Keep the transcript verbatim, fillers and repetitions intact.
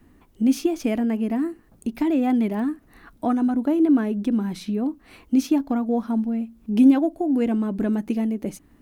Nĩ ciaceranagĩra, ikarĩanĩra, ona maruga-inĩ maingĩ macio nĩ ciakoragwo hamwe nginya gũkũngũĩra mambura matiganĩte.